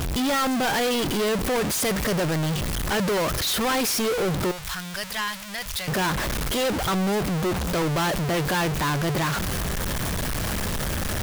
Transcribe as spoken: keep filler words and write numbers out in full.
ꯏꯌꯥꯝꯕ ꯑꯩ ꯑꯦꯌꯔꯄꯣꯔꯠ ꯆꯠꯀꯗꯕꯅꯤ ꯑꯗꯣ ꯁ꯭ꯋꯥꯏꯁꯤ ꯑꯣꯇꯣ ꯐꯪꯒꯗ꯭ꯔꯥ ꯅꯠꯇ꯭ꯔꯒ ꯀꯦꯕ ꯑꯃꯨꯛ ꯕꯨꯛ ꯇꯧꯕ ꯗꯔꯀꯥꯔ ꯇꯥꯒꯗ꯭ꯔꯥ?